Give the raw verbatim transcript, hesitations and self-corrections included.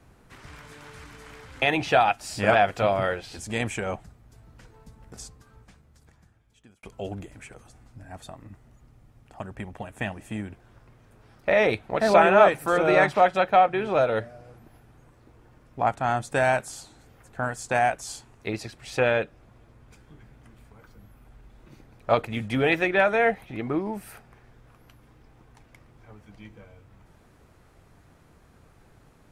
Scanning shots yep. of avatars. It's a game show. Let's, let's do this with old game shows. Have something. one hundred people playing Family Feud. Hey, why don't you hey, sign up for so, the Xbox dot com newsletter? Lifetime stats, current stats. eighty-six percent. Oh, can you do anything down there? Can you move? How with the D-pad?